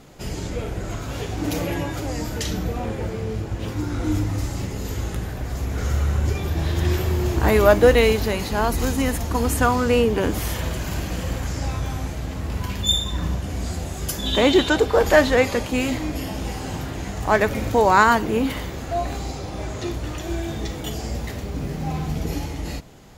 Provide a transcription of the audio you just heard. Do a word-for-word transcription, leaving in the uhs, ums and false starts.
Ai, eu adorei, gente. Olha as luzinhas como são lindas. Tem de tudo quanto é jeito aqui. Olha, com poá ali.